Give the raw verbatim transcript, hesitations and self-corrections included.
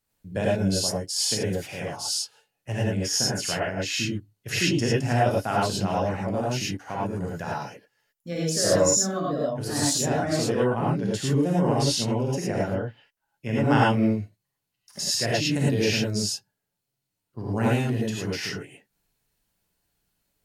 been in this like state of chaos. And then it makes sense, right? Like she, if she did have a thousand dollar helmet on, she probably would have died. Yeah, you said so, a snowmobile. It was a, yeah, right? So they were on, the two of them were on a snowmobile together in a mountain, sketchy conditions, rammed into a tree.